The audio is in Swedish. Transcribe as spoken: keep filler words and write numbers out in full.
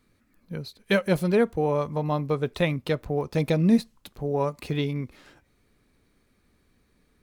Just. Jag, jag funderar på vad man behöver tänka på, tänka nytt på kring